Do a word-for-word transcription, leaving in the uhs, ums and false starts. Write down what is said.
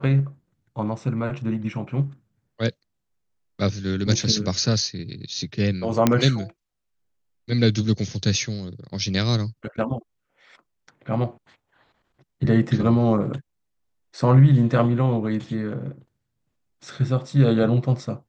près en un seul match de Ligue des Champions. Ouais. Bah, le, le match Donc, face au euh, Barça, c'est, c'est quand même, dans un match chaud, même, même la double confrontation euh, en général. Hein. clairement, clairement. Il a été Donc, euh, vraiment. euh, Sans lui, l'Inter Milan aurait été, euh, serait sorti euh, il y a longtemps de ça.